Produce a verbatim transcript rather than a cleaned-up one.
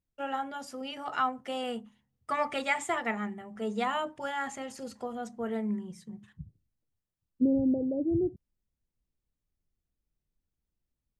controlando a su hijo, aunque como que ya sea grande, aunque ya pueda hacer sus cosas por él mismo. Mira, en verdad yo no